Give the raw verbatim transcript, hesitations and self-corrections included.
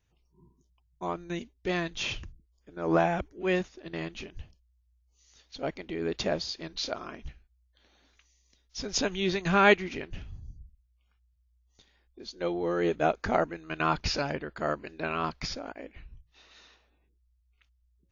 on the bench in the lab with an engine. So I can do the tests inside. Since I'm using hydrogen, there's no worry about carbon monoxide or carbon dioxide.